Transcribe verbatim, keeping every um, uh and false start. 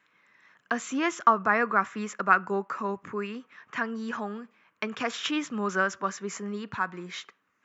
a series of biographies about Goh Koh Pui Tan Yee Hong and Catchick Moses was recently published